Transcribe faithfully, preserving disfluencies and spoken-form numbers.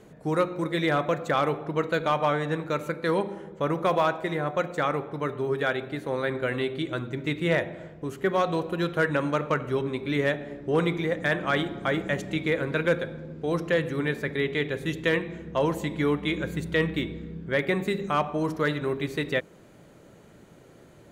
गोरखपुर के लिए यहाँ पर चार अक्टूबर तक आप आवेदन कर सकते हो। फर्रुखाबाद के लिए यहाँ पर चार अक्टूबर दो हज़ार इक्कीस ऑनलाइन करने की अंतिम तिथि है। उसके बाद दोस्तों जो थर्ड नंबर पर जॉब निकली है वो निकली है N I I S T के अंतर्गत। पोस्ट है जूनियर सेक्रेटरीट असिस्टेंट और सिक्योरिटी असिस्टेंट की। वैकेंसीज आप पोस्ट वाइज नोटिस से चेक